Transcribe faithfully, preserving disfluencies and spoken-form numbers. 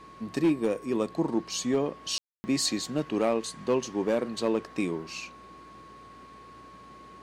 La intriga i la corrupció són vicis naturals dels governs electius.